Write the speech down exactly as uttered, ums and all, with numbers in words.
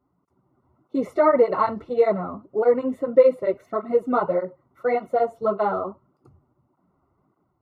He started on piano, learning some basics from his mother, Frances Lavelle.